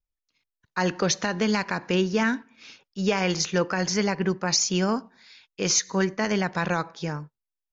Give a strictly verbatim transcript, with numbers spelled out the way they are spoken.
Al costat de la capella hi ha els locals de l'Agrupació Escolta de la parròquia.